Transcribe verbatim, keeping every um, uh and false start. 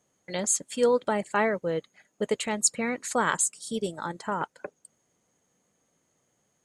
furnace fueled by firewood with a transparent flask heating on top.